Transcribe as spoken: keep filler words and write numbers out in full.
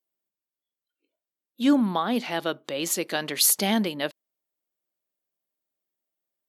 You might have a basic understanding of